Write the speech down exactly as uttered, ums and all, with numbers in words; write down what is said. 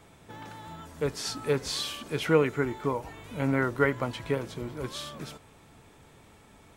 It's it's it's really pretty cool, and they're a great bunch of kids. It's it's